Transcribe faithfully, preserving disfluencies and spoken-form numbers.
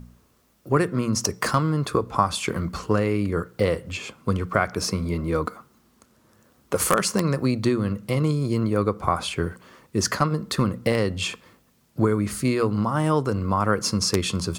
what it means to come into a posture and play your edge when you're practicing yin yoga. The first thing that we do in any yin yoga posture is come into an edge where we feel mild and moderate sensations of